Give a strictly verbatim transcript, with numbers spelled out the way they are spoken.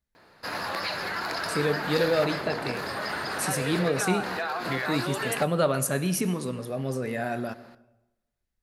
Sí, lo- yo lo veo ahorita que si seguimos así, como tú dijiste, estamos avanzadísimos o nos vamos allá a la